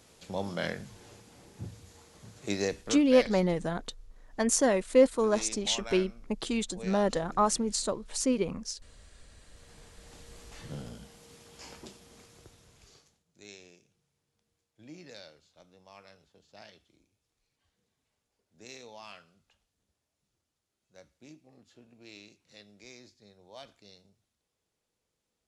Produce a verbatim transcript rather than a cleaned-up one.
Mom man. Juliet may know that, and so, fearful lest he should be accused of the murder, asked me to stop the proceedings. The leaders of the modern society, they want that people should be engaged in working